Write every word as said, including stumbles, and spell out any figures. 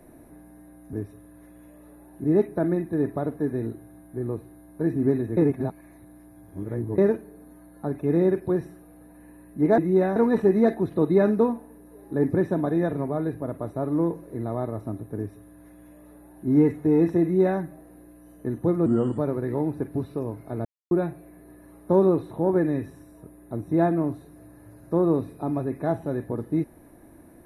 ¿Ves? Directamente de parte del, de los tres niveles de querer, al querer pues llegar ese día custodiando la empresa Marina Renovables para pasarlo en la barra Santa Teresa. Y este ese día el pueblo de Álvaro Obregón se puso a la altura, todos jóvenes, ancianos, todos amas de casa, deportistas,